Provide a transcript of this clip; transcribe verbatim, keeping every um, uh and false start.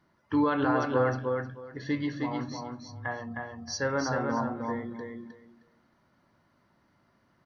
Two are last bird, effigy founds, and seven are long tailed.